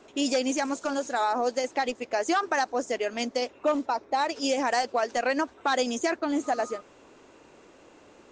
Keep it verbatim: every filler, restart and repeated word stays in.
y ya iniciamos con los trabajos de escarificación para posteriormente compactar y dejar adecuado el terreno para iniciar con la instalación.